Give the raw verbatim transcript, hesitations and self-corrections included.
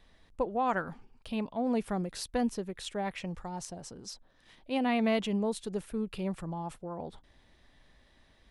But water came only from expensive extraction processes, and I imagine most of the food came from off-world.